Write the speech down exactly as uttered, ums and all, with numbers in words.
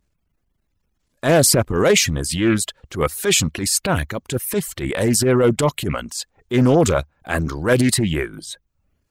Air separation is used to efficiently stack up to fifty A zero documents in order and ready to use.